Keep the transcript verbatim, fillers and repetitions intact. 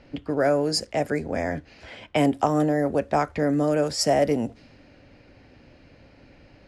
grows everywhere, and honor what Doctor Emoto said in